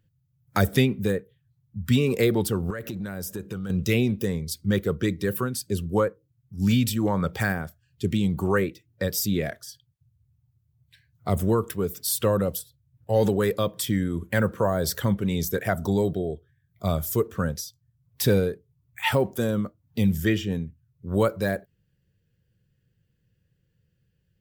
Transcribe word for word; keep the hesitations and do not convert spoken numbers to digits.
I think that being able to recognize that the mundane things make a big difference is what leads you on the path to being great at C X. I've worked with startups all the way up to enterprise companies that have global uh, footprints to help them envision what that